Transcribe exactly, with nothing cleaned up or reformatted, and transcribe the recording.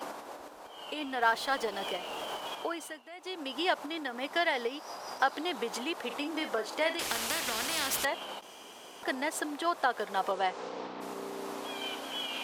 एह् निराशाजनक ऐ। होई सकदा ऐ जे मिगी अपने नमें घरै लेई अपने बिजली फिटिंग दे बजटै दे अंदर रौह्ने आस्तै कन्नै समझौता करना पवै।